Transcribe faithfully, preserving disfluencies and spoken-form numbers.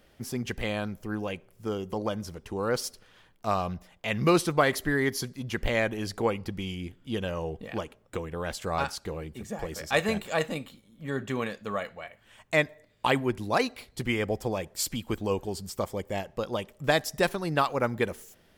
experiencing Japan through like the, the lens of a tourist. Um, and most of my experience in Japan is going to be, you know, yeah. like going to restaurants, uh, going to exactly. places. Like I think, that. I think you're doing it the right way. And I would like to be able to like speak with locals and stuff like that, but like, that's definitely not what I'm going to f-